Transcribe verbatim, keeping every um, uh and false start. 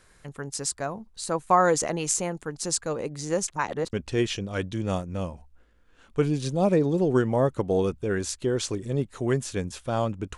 San Francisco, so far as any San Francisco exists by this imitation, I do not know. But it is not a little remarkable that there is scarcely any coincidence found between